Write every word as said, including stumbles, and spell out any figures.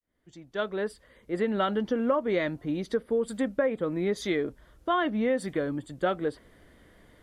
Douglas is in London to lobby M Ps to force a debate on the issue. Five years ago, Mr Douglas